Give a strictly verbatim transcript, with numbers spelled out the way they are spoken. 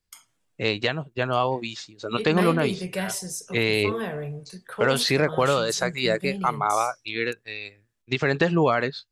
Eh, ya no, ya no hago bici, o sea, no It tengo una maybe the bici, ¿verdad? gases of the Eh, firing that pero caused sí the recuerdo de Martians esa to actividad que invade. amaba ir eh, diferentes lugares